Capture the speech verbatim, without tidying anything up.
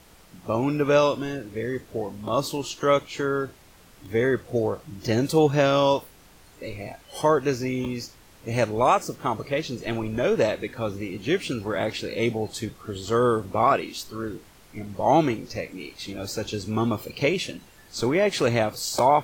bone development, very poor muscle structure, very poor dental health. They had heart disease. They had lots of complications, and we know that because the Egyptians were actually able to preserve bodies through embalming techniques, you know, such as mummification. So we actually have soft